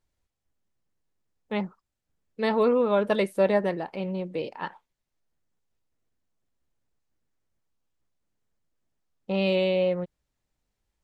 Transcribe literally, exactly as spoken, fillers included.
Me- Mejor jugador de la historia de la N B A. Eh,